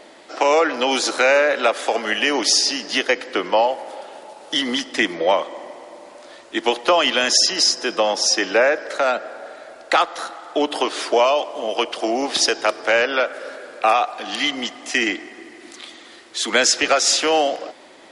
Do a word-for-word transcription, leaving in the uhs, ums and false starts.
Paul n'oserait la formuler aussi directement « imitez-moi ». Et pourtant, il insiste dans ses lettres, quatre autres fois, on retrouve cet appel à l'imiter. Sous l'inspiration